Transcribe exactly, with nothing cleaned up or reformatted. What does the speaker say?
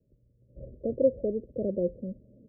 Что происходит в Карабахе?